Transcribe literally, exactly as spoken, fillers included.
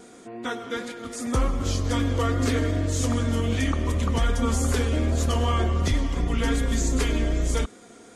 Тогда пацана посчитать потери, суммы нули погибают на сцене. Снова один, прогуляюсь без тени.